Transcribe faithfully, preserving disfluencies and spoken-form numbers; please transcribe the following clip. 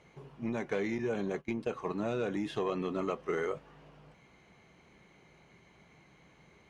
Una caída en la quinta jornada le hizo abandonar la prueba.